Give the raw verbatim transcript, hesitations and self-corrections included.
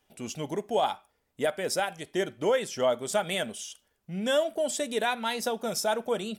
no Grupo A e apesar de ter dois jogos a menos, não conseguirá mais alcançar o Corinthians.